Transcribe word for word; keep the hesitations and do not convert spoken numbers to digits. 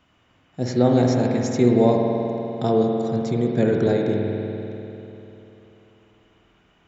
As long as I can still walk, I will continue paragliding.